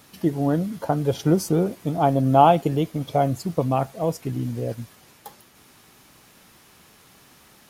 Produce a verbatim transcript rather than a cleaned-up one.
Besichtigungen kann der Schlüssel in einem nahe gelegenen kleinen Supermarkt ausgeliehen werden.